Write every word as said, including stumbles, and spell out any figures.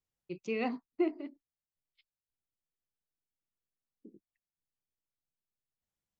Kịp chưa?